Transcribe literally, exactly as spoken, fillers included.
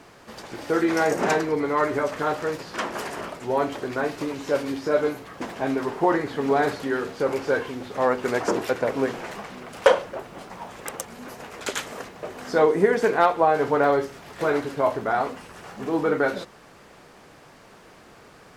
The thirty-ninth Annual Minority Health Conference, launched in nineteen seventy-seven, and the recordings from last year, several sessions, are at the next at that link. So here's an outline of what I was planning to talk about. A little bit about